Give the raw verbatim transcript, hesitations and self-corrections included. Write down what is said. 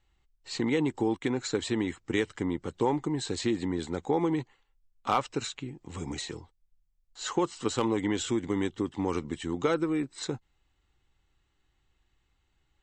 Семья Николкиных со всеми их предками и потомками, соседями и знакомыми — авторский вымысел. Сходство со многими судьбами тут, может быть, и угадывается.